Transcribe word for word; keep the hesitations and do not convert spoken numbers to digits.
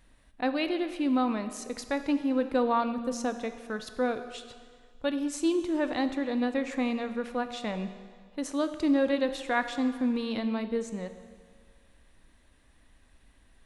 I waited a few moments, expecting he would go on with the subject first broached, but he seemed to have entered another train of reflection. His look denoted abstraction from me and my business.